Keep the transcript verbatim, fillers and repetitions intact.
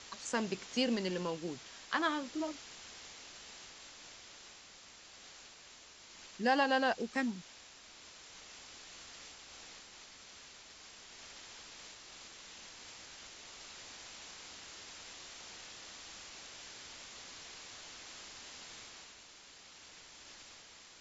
احسن بكتير من اللي موجود. انا على طول لا لا لا لا وكمل.